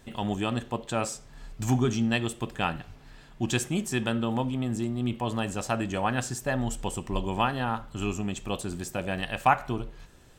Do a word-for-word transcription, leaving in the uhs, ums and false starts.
omówionych podczas dwugodzinnego spotkania. Uczestnicy będą mogli między innymi poznać zasady działania systemu, sposób logowania, zrozumieć proces wystawiania e-faktur,